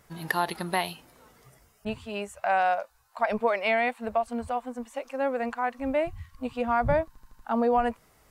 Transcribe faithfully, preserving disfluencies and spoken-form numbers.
in Cardigan Bay. Newquay's a quite important area for the bottlenose dolphins in particular within Cardigan Bay, Newquay Harbour, and we wanted